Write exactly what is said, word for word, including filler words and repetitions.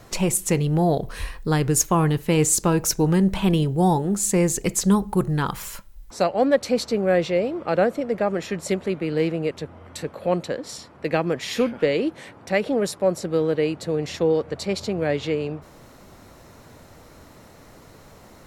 tests anymore. Labor's Foreign Affairs spokeswoman Penny Wong says it's not good enough. So on the testing regime, I don't think the government should simply be leaving it to, to Qantas. The government should be taking responsibility to ensure the testing regime